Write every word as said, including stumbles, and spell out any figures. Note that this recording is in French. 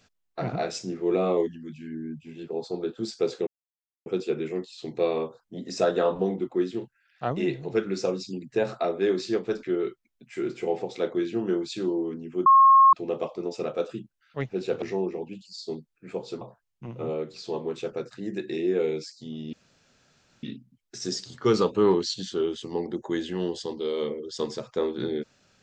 à, à ce niveau-là, au niveau du, du vivre ensemble et tout, c'est parce qu'en fait, il y a des gens qui sont pas. il- Ça, il y a un manque de cohésion. Ah oui, Et en oui. fait, le service militaire avait aussi, en fait, que tu, tu renforces la cohésion, mais aussi au niveau de ton appartenance à la patrie. Oui, En fait, il y a tout à plein de fait. gens aujourd'hui qui sont plus forcément, Mhm. euh, qui sont à moitié apatrides, et euh, ce qui, c'est ce qui cause un peu aussi ce, ce manque de cohésion au sein de, au sein de certains,